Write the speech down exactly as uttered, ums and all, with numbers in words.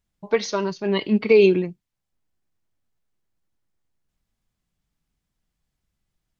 persona, suena increíble.